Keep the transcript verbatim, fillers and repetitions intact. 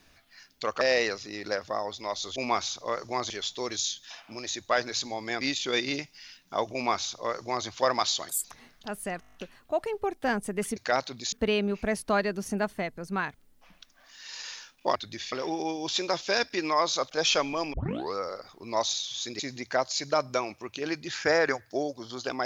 trocar ideias e levar os nossos, algumas, algumas gestores municipais nesse momento, isso aí, algumas, algumas informações. Tá certo. Qual que é a importância desse de... prêmio para a história do Sindafep, Osmar? O, o Sindafep, nós até chamamos uh, o nosso sindicato cidadão, porque ele difere um pouco dos demais